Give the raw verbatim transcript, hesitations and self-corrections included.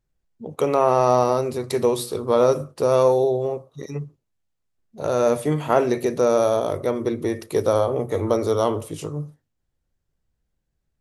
ممكن انزل كده وسط البلد، او ممكن آه، في محل كده جنب البيت كده ممكن بنزل اعمل فيه شغل.